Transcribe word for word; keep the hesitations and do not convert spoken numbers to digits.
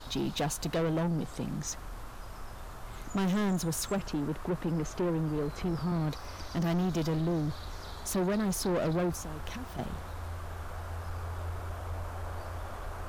just to go along with things. My hands were sweaty with gripping the steering wheel too hard, and I needed a loo, so when I saw a roadside cafe,